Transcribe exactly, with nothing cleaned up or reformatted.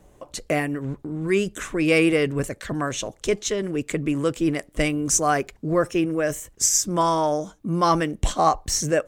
and recreated with a commercial kitchen. We could be looking at things like working with small mom and pops that